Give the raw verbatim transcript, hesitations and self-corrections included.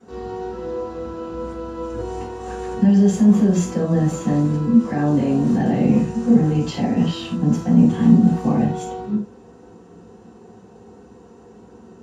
There's a sense of stillness and grounding that I really cherish when spending time in the forest.